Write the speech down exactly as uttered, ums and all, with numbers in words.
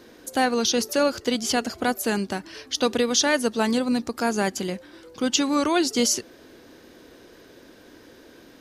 составила шесть целых три десятых процента, что превышает запланированные показатели. Ключевую роль здесь